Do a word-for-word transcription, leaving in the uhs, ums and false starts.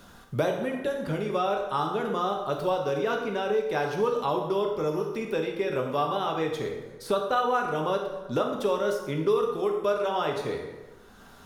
Badminton ઘણીવાર આંગણમાં અથવા દરિયા કિનારે કેઝ્યુઅલ આઉટડોર પ્રવૃત્તિ તરીકે રમવામાં આવે છે. સત્તાવાર રમત લંબચોરસ ઇન્ડોર કોર્ટ પર રમાય છે.